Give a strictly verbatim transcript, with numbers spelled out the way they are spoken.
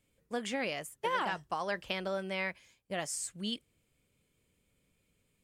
luxurious. Yeah. You got baller candle in there. You got a sweet